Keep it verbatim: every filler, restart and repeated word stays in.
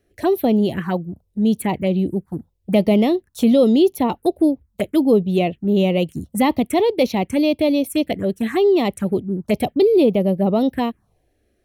kamfani a hagu mita ɗari uku. Daga nan kilomita uku da ɗigo biyar ne ya rage. Za ka tarar da shataletale sai ka ɗauki hanya ta huɗu da ta ɓulle daga gabanka